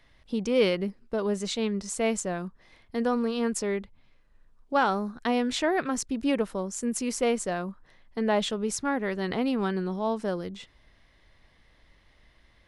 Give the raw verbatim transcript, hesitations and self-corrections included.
He did, but was ashamed to say so, and only answered, "Well, I am sure it must be beautiful, since you say so, and I shall be smarter than anyone in the whole village."